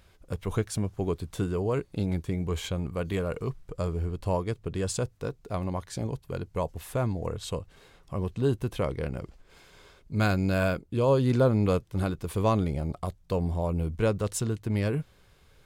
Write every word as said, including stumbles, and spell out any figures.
Ett projekt som har pågått i tio år, ingenting börsen värderar upp överhuvudtaget på det sättet. Även om aktien har gått väldigt bra på fem år så har det gått lite trögare nu. Men eh, jag gillar ändå att den här lite förvandlingen, att de har nu breddat sig lite mer.